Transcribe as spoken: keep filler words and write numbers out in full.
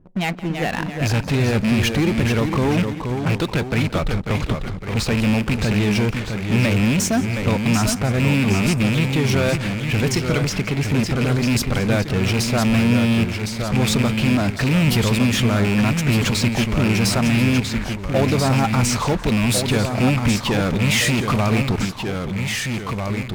nejak vyzerá. Za tie štyri päť rokov, aj toto je prípad tohto, čo sa idem opýtať, je, že mení sa to nastavenie ľudí. Vidíte, že, že veci, ktoré by ste kedysi nepredali, dnes predáte, že sa mení spôsob, akým klienti rozmýšľajú nad tým, čo si kupujú, že sa mení odvaha a schopnosť kúpiť vyššiu kvalitu.